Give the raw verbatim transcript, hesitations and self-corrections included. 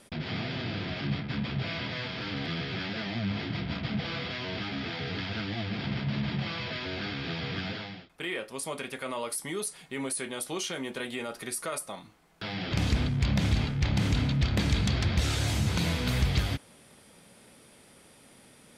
Привет, вы смотрите канал X-Muse, и мы сегодня слушаем Nitrogen от Chris Custom.